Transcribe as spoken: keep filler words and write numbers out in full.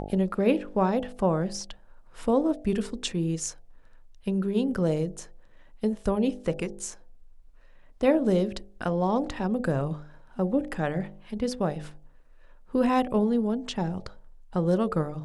In a great wide forest, full of beautiful trees, and green glades, and thorny thickets, there lived, a long time ago, a woodcutter and his wife, who had only one child, a little girl.